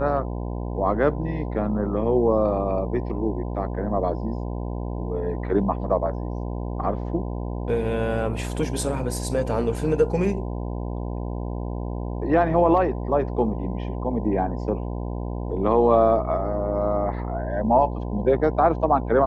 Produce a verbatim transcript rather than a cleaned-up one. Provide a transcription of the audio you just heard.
وعجبني كان اللي هو بيت الروبي بتاع كريم عبد العزيز وكريم محمود عبد العزيز، عارفه؟ آه ما شفتوش بصراحة، بس سمعت عنه. الفيلم ده كوميدي؟ يعني هو لايت لايت كوميدي، مش الكوميدي يعني صرف، اللي هو آه، مواقف كوميديه كده. انت عارف طبعا كريم